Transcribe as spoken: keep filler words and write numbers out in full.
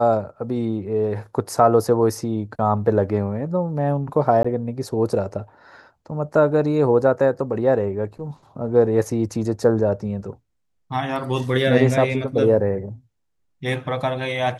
अभी ए, कुछ सालों से वो इसी काम पे लगे हुए हैं, तो मैं उनको हायर करने की सोच रहा था। तो मतलब अगर ये हो जाता है तो बढ़िया रहेगा, क्यों? अगर ऐसी चीज़ें चल जाती हैं तो हाँ यार, बहुत बढ़िया मेरे रहेगा हिसाब ये, से तो बढ़िया मतलब रहेगा। एक प्रकार का ये